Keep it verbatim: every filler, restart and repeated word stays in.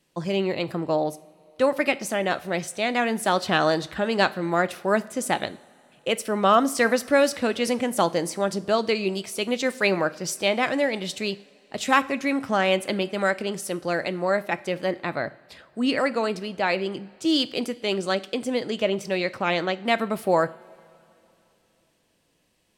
hitting your income goals, don't forget to sign up for my Stand Out and Sell Challenge coming up from March fourth to seventh. It's for moms, service pros, coaches, and consultants who want to build their unique signature framework to stand out in their industry, attract their dream clients, and make their marketing simpler and more effective than ever. We are going to be diving deep into things like intimately getting to know your client like never before,